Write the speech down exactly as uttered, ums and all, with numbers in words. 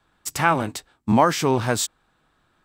talent, Marshall has